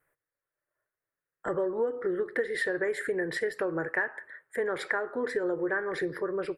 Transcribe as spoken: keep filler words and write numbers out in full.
Avalua productes i serveis financers del mercat, fent els càlculs i elaborant els informes oportuns.